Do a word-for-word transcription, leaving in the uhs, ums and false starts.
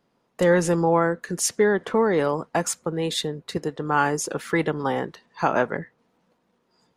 There is a more conspiratorial explanation to the demise of Freedomland, however.